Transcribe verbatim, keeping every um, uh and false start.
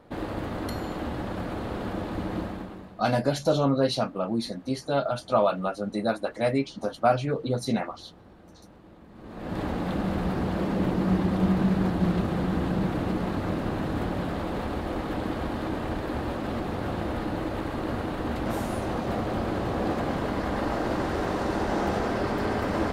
En aquesta zona d'Eixample vuitcentista es troben les entitats de crèdit d'esbarjo i els cinemes.